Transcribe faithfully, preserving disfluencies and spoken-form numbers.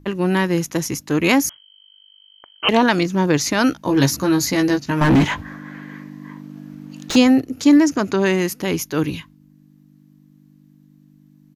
alguna de estas historias? ¿Era la misma versión o las conocían de otra manera? ¿Quién, quién les contó esta historia?